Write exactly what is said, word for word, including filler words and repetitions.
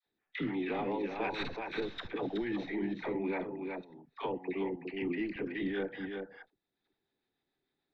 Mirava el fas amb ulls interrogant, com qui diu que havia